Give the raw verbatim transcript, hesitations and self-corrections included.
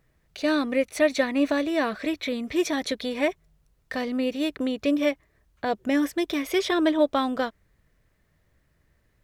क्या अमृतसर जाने वाली आख़िरी ट्रेन भी जा चुकी है? कल मेरी एक मीटिंग है, अब मैं उसमें कैसे शामिल हो पाऊँगा?